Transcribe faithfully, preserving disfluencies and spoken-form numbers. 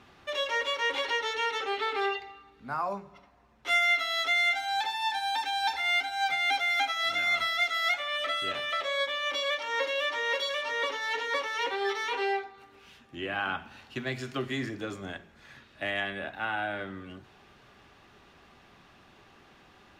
Now. Yeah, he makes it look easy, doesn't it? And um,